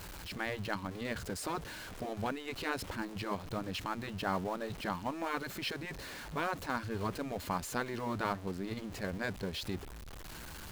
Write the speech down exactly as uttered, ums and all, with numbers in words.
مجمع جهانی اقتصاد به عنوان یکی از پنجاه دانشمند جوان جهان معرفی شدید و تحقیقات مفصلی رو در حوزه اینترنت داشتید.